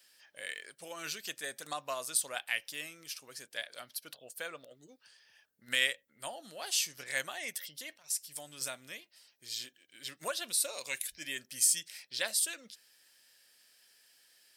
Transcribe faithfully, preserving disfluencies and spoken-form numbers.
Euh, pour un jeu qui était tellement basé sur le hacking, je trouvais que c'était un petit peu trop faible à mon goût. Mais non, moi, je suis vraiment intrigué par ce qu'ils vont nous amener. Je, je, moi, j'aime ça, recruter des N P C. J'assume